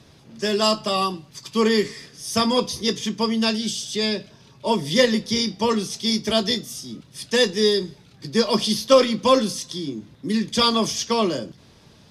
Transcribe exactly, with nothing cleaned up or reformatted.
Te lata, w których samotnie przypominaliście o wielkiej polskiej tradycji. Wtedy, gdy o historii Polski milczano w szkole.